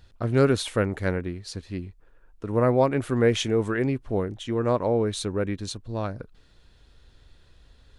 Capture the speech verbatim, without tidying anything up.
"I've noticed, friend Kennedy," said he, "that when I want information over any point, you are not always so ready to supply it."